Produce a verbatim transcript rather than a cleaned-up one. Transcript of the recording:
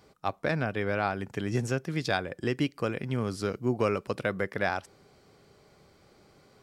Appena arriverà l'intelligenza artificiale, le piccole news Google potrebbe crearsi.